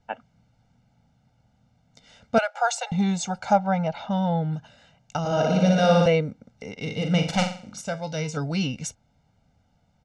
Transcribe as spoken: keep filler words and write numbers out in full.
But a person who's recovering at home, uh, even though they it, it may take several days or weeks,